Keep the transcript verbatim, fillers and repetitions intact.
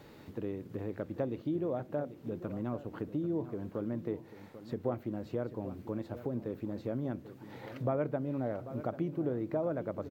Entre, desde el capital de giro hasta determinados objetivos que eventualmente se puedan financiar con, con esa fuente de financiamiento. Va a haber también una, un capítulo dedicado a la capacitación